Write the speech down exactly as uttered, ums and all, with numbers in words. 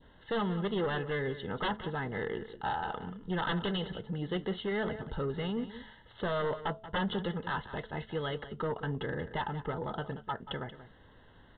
film, video editors, you know, graphic designers. Um, you know, I'm getting into like music this year, like composing. So a bunch of different aspects I feel like go under that umbrella of an art director.